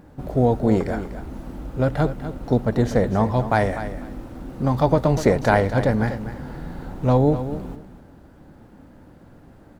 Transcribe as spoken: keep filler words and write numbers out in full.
ครัวกูอีกอะแล้วถ้ากูปฏิเสธน้องเขาไปอะน้องเขาก็ต้องเสียใจเข้าใจไหมแล้ว